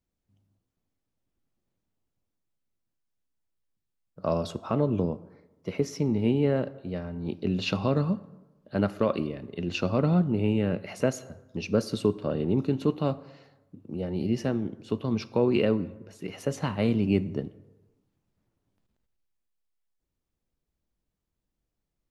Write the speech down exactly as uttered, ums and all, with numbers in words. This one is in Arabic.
آه، سبحان الله. تحسّي إن هي يعني اللي شهرها، أنا في رأيي يعني، اللي شهرها إن هي إحساسها مش بس صوتها، يعني يمكن صوتها يعني إليسا م صوتها مش قوي أوي، بس إحساسها عالي جدًا.